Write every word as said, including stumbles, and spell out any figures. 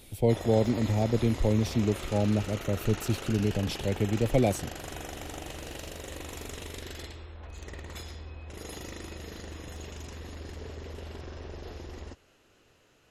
verfolgt worden und habe den polnischen Luftraum nach etwa vierzig Kilometern Strecke wieder verlassen.